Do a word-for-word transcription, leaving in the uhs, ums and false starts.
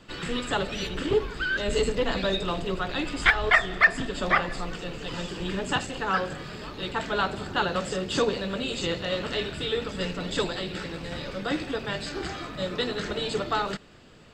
Toen ik zelf iedereen drie. Ze is in binnen- en buitenland heel vaak uitgesteld. Je ziet er zo uit, want ik ben natuurlijk negenenzestig gehaald. Ik heb me laten vertellen dat ze het showen in een manege uh, nog eigenlijk veel leuker vindt dan het showen eigenlijk in een, uh, op een buitenclubmatch. Uh, binnen het manege bepalen